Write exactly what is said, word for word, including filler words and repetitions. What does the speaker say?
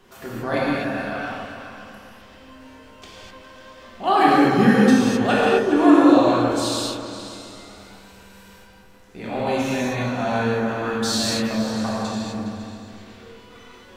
To brighten that up. I am here to lighten your lives. The only thing I remember saying